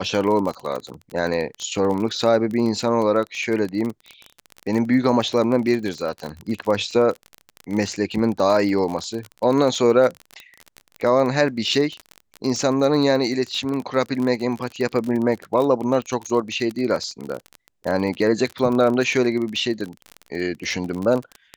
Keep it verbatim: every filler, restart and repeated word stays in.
başarılı olmak lazım. Yani sorumluluk sahibi bir insan olarak şöyle diyeyim. Benim büyük amaçlarımdan biridir zaten. İlk başta meslekimin daha iyi olması. Ondan sonra kalan her bir şey insanların yani iletişimin kurabilmek, empati yapabilmek. Valla bunlar çok zor bir şey değil aslında. Yani gelecek planlarımda şöyle gibi bir şey de e, düşündüm ben.